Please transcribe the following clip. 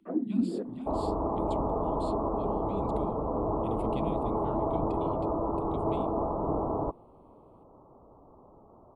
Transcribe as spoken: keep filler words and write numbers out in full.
Yes, yes, answered the mouse. By all means go, and if you get anything very good to eat, think of me.